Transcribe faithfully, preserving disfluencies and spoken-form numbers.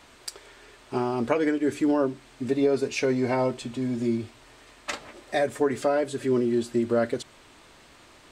Uh, I'm probably going to do a few more videos that show you how to do the add forty-fives if you want to use the brackets.